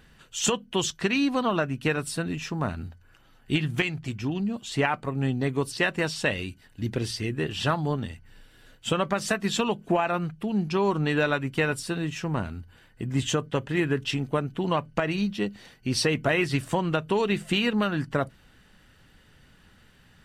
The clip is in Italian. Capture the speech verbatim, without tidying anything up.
sottoscrivono la dichiarazione di Schuman. Il venti giugno si aprono i negoziati a sei, li presiede Jean Monnet. Sono passati solo quarantuno giorni dalla dichiarazione di Schuman. Il diciotto aprile del cinquantuno a Parigi i sei paesi fondatori firmano il trattato.